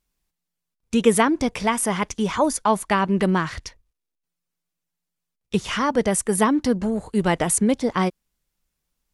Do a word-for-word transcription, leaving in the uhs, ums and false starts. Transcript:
Die gesamte Klasse hat die Hausaufgaben gemacht. Ich habe das gesamte Buch über das Mittelalter